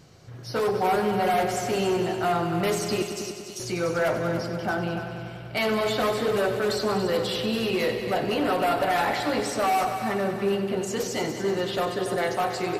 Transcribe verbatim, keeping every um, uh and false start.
So one that I've seen, um, Misty, Misty over at Williamson County Animal Shelter, the first one that she let me know about that I actually saw kind of being consistent through the shelters that I talked to